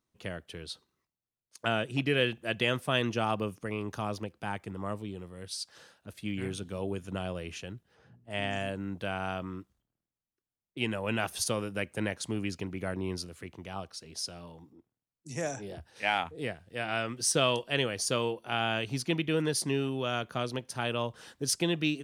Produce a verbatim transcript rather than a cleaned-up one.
characters. Uh, he did a, a damn fine job of bringing Cosmic back in the Marvel Universe a few years ago with Annihilation. And, um, you know, enough so that like the next movie is going to be Guardians of the freaking Galaxy. So, yeah, yeah, yeah, yeah, yeah. Um, so anyway, so uh, he's going to be doing this new uh, Cosmic title. It's going to be